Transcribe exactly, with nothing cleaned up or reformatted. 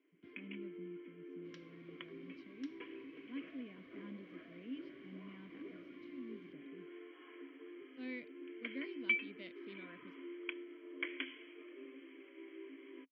and you're going for the single one you're going to. Luckily our founders agreed, and now that was two years ago. So we're very lucky that female representation